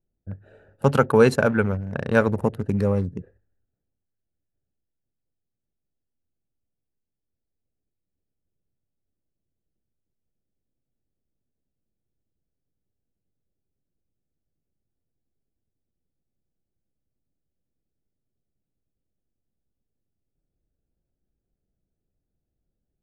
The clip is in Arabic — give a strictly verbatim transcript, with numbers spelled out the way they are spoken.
فترة كويسة قبل ما ياخدوا خطوة الجواز دي.